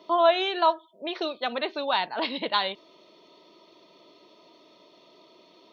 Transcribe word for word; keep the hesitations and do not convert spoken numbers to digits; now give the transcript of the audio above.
เฮ้ย แล้วนี่คือยังไม่ได้ซื้อแหวนอะไรใด ๆ